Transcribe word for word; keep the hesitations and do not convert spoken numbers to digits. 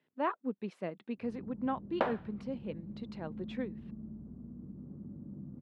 That would be said because it would not be open to him to tell the truth.